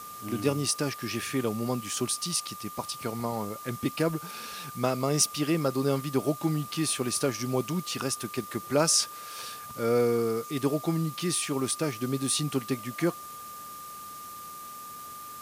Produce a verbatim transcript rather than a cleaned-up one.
Le mmh. dernier stage que j'ai fait là, au moment du solstice, qui était particulièrement euh, impeccable, m'a, m'a inspiré, m'a donné envie de recommuniquer sur les stages du mois d'août. Il reste quelques places. Euh, et de recommuniquer sur le stage de médecine Toltec du Cœur